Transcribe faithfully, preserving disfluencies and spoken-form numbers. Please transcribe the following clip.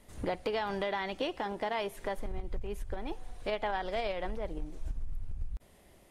గట్టిగా ఉండడానికి కంకర ఇసుక సిమెంట్ తీసుకొని ఏటవాలుగా వేయడం జరిగింది.